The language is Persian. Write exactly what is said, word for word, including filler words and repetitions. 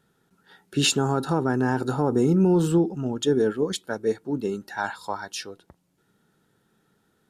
پیشنهادها و نقدها به این موضوع موجب رشد و بهبود این طرح خواهد شد.